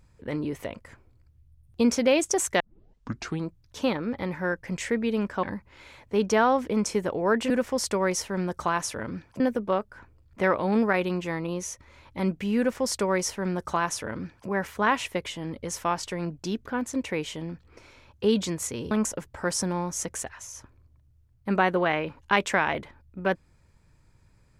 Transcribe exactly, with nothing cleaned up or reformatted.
than you think. In today's discussion between Kim and her contributing co-author, they delve into the origin of beautiful stories from the classroom, into the book, their own writing journeys, and beautiful stories from the classroom, where flash fiction is fostering deep concentration, agency, feelings of personal success. And by the way, I tried, but